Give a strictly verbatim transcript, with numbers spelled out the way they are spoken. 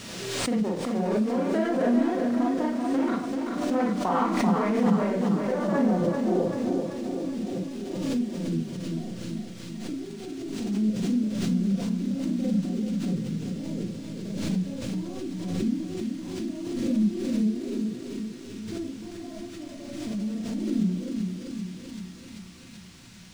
Simple chord noises and complex sounds. Like Bach and Beethoven, number four.